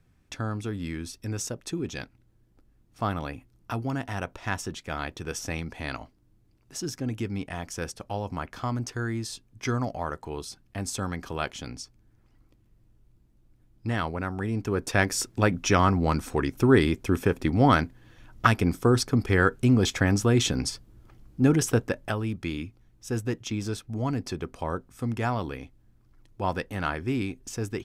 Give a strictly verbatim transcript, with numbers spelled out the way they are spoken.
terms are used in the Septuagint. Finally, I want to add a passage guide to the same panel. This is going to give me access to all of my commentaries, journal articles, and sermon collections. Now, when I'm reading through a text like John one forty-three through fifty-one, I can first compare English translations. Notice that the L E B says that Jesus wanted to depart from Galilee, while the N I V says that